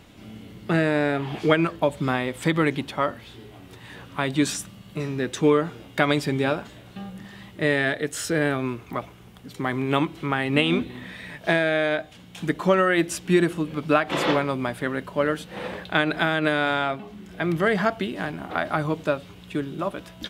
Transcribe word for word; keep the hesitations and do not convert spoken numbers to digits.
Uh, one of my favorite guitars I used in the tour Cama Incendiada. Uh, it's um, well, it's my num my name. Uh, the color, it's beautiful. The black is one of my favorite colors, and and uh, I'm very happy, and I, I hope that you love it.